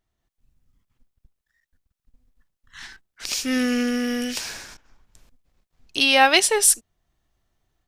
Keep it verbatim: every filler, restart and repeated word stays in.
Mm, y a veces